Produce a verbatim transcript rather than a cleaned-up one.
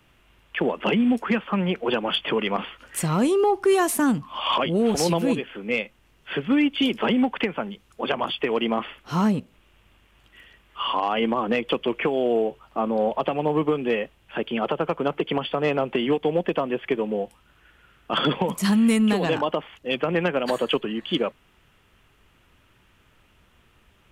今日は材木屋さんにお邪魔しております。材木屋さん、はい、その名もですね、鈴市材木店さんにお邪魔しております。はいはいまあね、ちょっと今日あの頭の部分で最近暖かくなってきましたねなんて言おうと思ってたんですけども、あの残念ながら、ねまたえー、残念ながらまたちょっと雪が